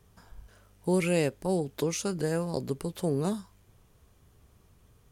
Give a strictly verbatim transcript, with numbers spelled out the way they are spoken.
Hon repade åt sig det hon hade på tunga.